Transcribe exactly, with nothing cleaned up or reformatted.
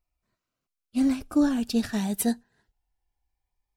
原来孤儿这孩子